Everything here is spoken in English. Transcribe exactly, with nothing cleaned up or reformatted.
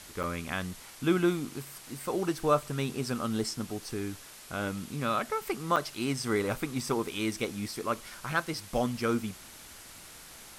going. And Lulu, for all it's worth to me, isn't unlistenable to. Um, you know, I don't think much is really. I think you sort of ears get used to it. Like, I have this Bon Jovi